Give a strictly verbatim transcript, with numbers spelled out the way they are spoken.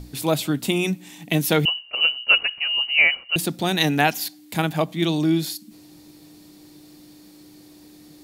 There's less routine, and so discipline, and that's kind of helped you to lose